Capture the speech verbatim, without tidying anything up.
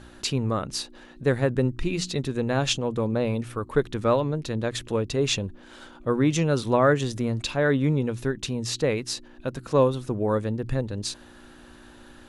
eighteen months, there had been pieced into the national domain for quick development and exploitation a region as large as the entire Union of thirteen states at the close of the War of Independence.